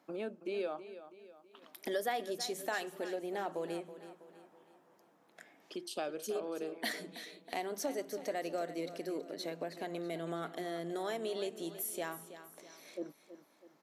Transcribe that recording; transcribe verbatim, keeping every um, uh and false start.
Mio Dio. Lo sai chi ci sta in quello di Napoli? Chi c'è, per favore? Eh, non so se tu te la ricordi perché tu c'hai qualche anno in meno, ma eh, Noemi Letizia.